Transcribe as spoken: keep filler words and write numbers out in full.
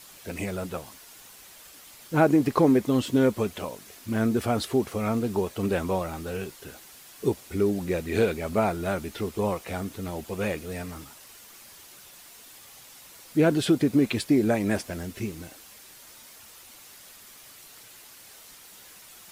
den hela dagen. Det hade inte kommit någon snö på ett tag, men det fanns fortfarande gott om den varan där ute. Upplogad i höga vallar vid trottoarkanterna och på vägrenarna. Vi hade suttit mycket stilla i nästan en timme.